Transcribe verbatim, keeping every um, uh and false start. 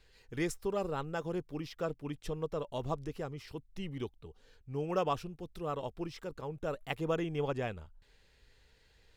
রেস্তোরাঁর রান্নাঘরে পরিষ্কার পরিচ্ছন্নতার অভাব দেখে আমি সত্যিই বিরক্ত। নোংরা বাসনপত্র আর অপরিষ্কার কাউন্টার একেবারেই নেওয়া যায় না।